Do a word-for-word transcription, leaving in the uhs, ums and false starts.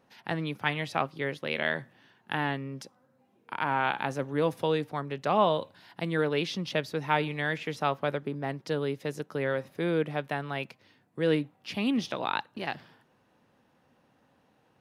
And then you find yourself years later and uh, as a real fully formed adult, and your relationships with how you nourish yourself, whether it be mentally, physically, or with food, have then like really changed a lot. Yeah.